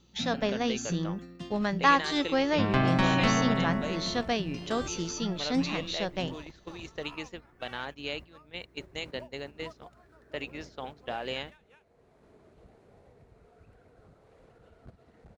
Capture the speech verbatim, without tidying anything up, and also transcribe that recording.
设备类型，我们大致归类于连续性转子设备与周期性生产设备。